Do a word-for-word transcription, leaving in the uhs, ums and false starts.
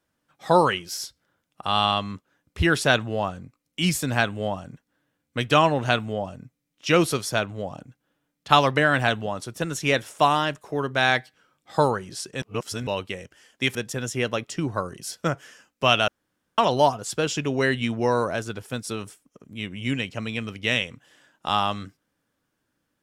hurries. Um, Pierce had one. Easton had one. McDonald had one. Josephs had one. Tyler Barron had one. So Tennessee had five quarterback hurries in the football game. The Tennessee had like two hurries, but uh, not a lot, especially to where you were as a defensive unit coming into the game. Um,